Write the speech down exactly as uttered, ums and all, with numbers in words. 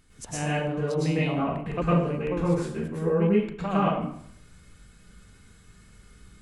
Sad bills may not be publicly posted for a week to come.